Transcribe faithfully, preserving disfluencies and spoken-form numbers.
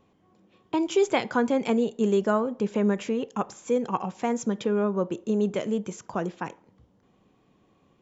Entries that contain any illegal, defamatory, obscene or offence material will be immediately disqualified.